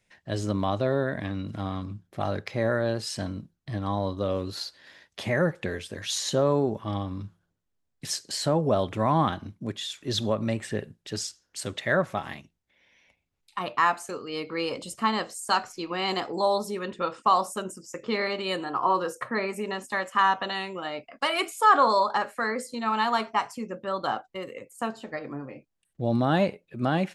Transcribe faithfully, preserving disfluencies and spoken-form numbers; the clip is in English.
as the mother, and um, Father Karras, and and all of those characters. They're so um, it's so well drawn, which is what makes it just so terrifying. I absolutely agree. It just kind of sucks you in. It lulls you into a false sense of security, and then all this craziness starts happening. Like, but it's subtle at first, you know, and I like that too, the buildup. It, it's such a great movie. Well, my my